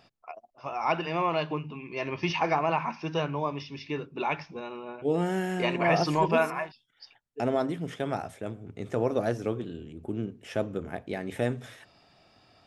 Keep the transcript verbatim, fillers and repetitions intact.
عادل امام انا كنت يعني مفيش حاجه عملها حسيتها ان هو مش مش كده، بالعكس ده انا و... يعني بحس ان هو واصل فعلا بص، عايش. انا ما عنديش مشكله مع افلامهم، انت برضو عايز راجل يكون شاب معاه يعني، فاهم؟